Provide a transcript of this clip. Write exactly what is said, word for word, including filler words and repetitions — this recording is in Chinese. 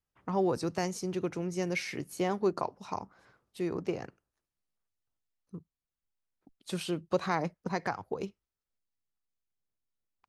然后我就担心这个中间的时间会搞不好，就有点就是不太不太敢回。